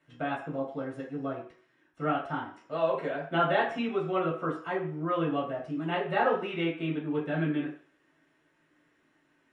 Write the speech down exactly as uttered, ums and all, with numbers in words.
basketball players that you liked throughout time. Oh, okay. Now, that team was one of the first. I really love that team. And I, that Elite Eight game with them in Minnesota.